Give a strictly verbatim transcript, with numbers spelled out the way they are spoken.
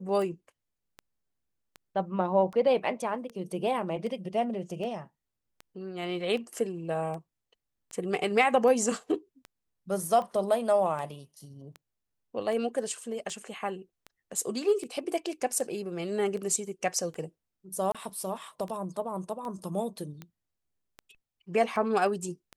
فايب. طب ما هو كده يبقى انت عندك ارتجاع، معدتك بتعمل ارتجاع. مم، يعني العيب في ال في الم... المعده بايظه. بالظبط، الله ينور عليكي. والله ممكن اشوف لي اشوف لي حل. بس قولي لي انت بتحبي تاكلي الكبسه بايه، بما اننا جبنا سيره الكبسه وكده؟ بصراحة بصراحة طبعا طبعا طبعا طماطم. بيها الحموه قوي دي.